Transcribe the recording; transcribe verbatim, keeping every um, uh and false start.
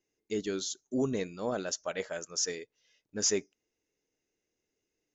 ellos unen, ¿no? A las parejas, no sé, no sé